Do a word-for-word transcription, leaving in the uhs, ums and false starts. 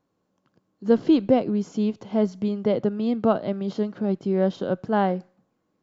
the feedback received has been that the main board admission criteria should apply